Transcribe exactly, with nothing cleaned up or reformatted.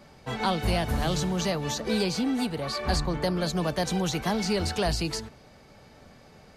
Al teatre, als museus, llegim llibres, escoltem les novetats musicals i els clàssics.